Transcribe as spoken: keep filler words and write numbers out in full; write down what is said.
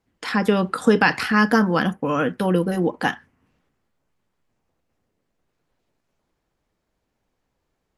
他就会把他干不完的活儿都留给我干。